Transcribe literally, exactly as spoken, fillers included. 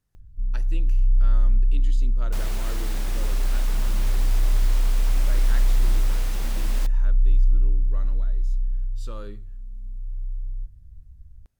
I think um, the interesting part about my room as well is at the moment is they actually are tending to have these little runaways. So